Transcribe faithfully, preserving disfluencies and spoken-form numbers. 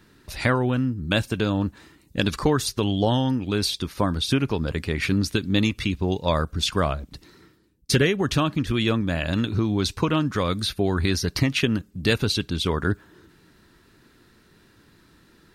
heroin, methadone, and of course the long list of pharmaceutical medications that many people are prescribed. Today we're talking to a young man who was put on drugs for his attention deficit disorder